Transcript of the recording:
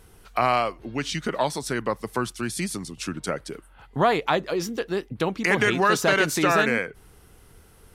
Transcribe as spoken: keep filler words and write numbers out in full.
Uh, which you could also say about the first three seasons of True Detective. Right. I, isn't there, don't people hate the second season? Started.